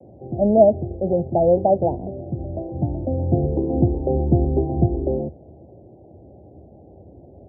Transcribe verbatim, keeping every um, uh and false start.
And this is Inspired by Glass.